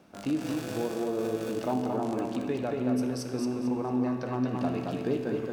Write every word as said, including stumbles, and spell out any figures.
vor intra în programul echipei, dar bineînțeles că nu în programul de antrenament al echipei.